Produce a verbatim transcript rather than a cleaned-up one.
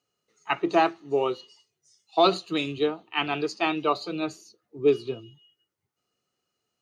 epitaph was "Halt, stranger, and understand Dawson's wisdom."